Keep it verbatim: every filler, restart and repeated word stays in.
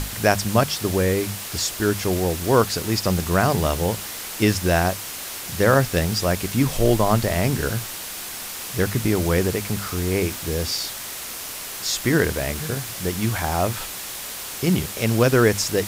That's much the way the spiritual world works, at least on the ground level, is that there are things like if you hold on to anger, there could be a way that it can create this spirit of anger that you have in you. And whether it's that